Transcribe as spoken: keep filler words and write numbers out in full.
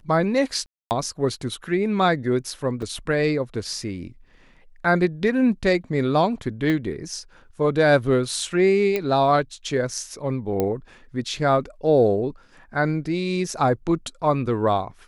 My next task was to screen my goods from the spray of the sea. And it didn't take me long to do this, for there were three large chests on board which held all, and these I put on the raft.